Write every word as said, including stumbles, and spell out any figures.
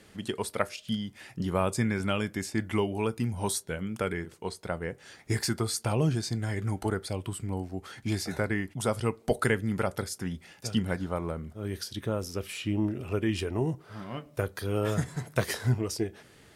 By tě ostravští diváci neznali, ty jsi dlouholetým hostem tady v Ostravě. Jak se to stalo, že jsi najednou podepsal tu smlouvu, že jsi tady uzavřel pokrevní bratrství s tímhle divadlem? Jak se říká, za vším hledej ženu, no. tak, tak vlastně